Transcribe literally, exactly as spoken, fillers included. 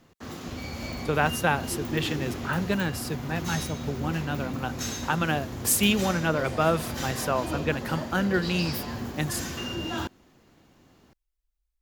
So that's that submission is I'm gonna submit myself to one another. I'm gonna I'm gonna see one another above myself. I'm gonna come underneath and